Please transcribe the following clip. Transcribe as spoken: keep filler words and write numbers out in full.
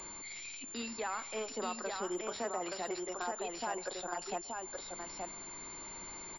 Y ya eh, se va a procedir pues, a realizar este rapid al personal, al personal.